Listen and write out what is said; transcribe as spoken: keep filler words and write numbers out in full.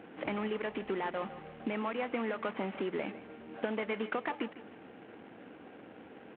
en un libro titulado Memorias de un loco sensible, donde dedicó capítulos